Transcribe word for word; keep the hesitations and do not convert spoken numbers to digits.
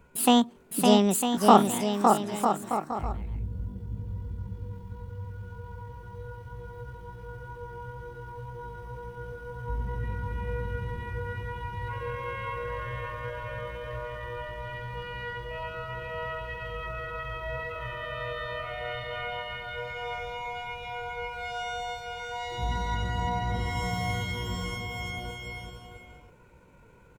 James Horner.